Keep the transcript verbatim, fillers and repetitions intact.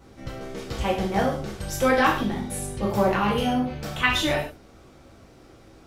Type a note, store documents, record audio, capture